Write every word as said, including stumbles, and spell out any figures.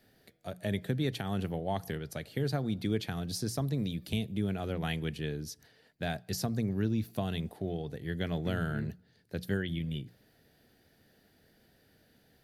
uh, and it could be a challenge of a walkthrough. But it's like, here's how we do a challenge. This is something that you can't do in other languages. That is something really fun and cool that you're going to learn. Mm-hmm. That's very unique.